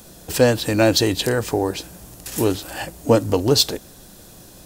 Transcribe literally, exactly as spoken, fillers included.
The defense of the United States Air Force was, went ballistic.